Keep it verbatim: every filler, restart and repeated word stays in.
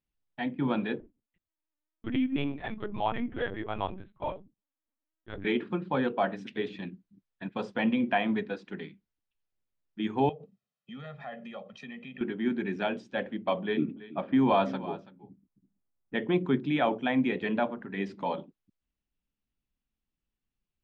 Thank you, Vandit. Good evening and good morning to everyone on this call. We are grateful for your participation and for spending time with us today. We hope you have had the opportunity to review the results that we published a few hours ago. Let me quickly outline the agenda for today's call.